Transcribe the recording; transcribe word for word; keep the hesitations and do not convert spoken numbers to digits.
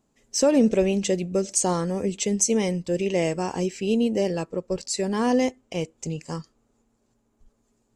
Solo in provincia di Bolzano il censimento rileva ai fini della proporzionale etnica.